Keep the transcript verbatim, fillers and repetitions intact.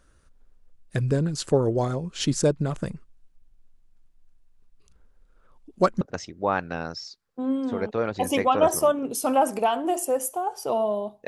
And then, as for a while, she said nothing. What? Las iguanas, sobre todo en los Las insectos. iguanas son, son las grandes estas o...